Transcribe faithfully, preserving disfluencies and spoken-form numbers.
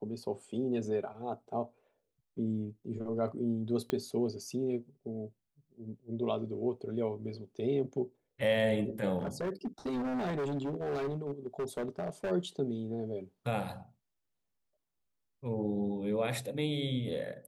começo ao fim, né? Zerar e tal. E, e jogar em duas pessoas, assim, né, com, um do lado do outro ali ao mesmo tempo. É, Tá então, certo que tem o online. Hoje em dia o online no, no console tá forte também, né, velho? tá. O, eu acho também.